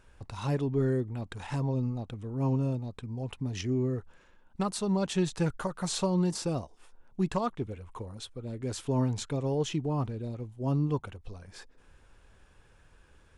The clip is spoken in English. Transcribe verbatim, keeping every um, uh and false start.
Not to Heidelberg, not to Hamelin, not to Verona, not to Montmajour, not so much as to Carcassonne itself. We talked of it, of course, but I guess Florence got all she wanted out of one look at a place.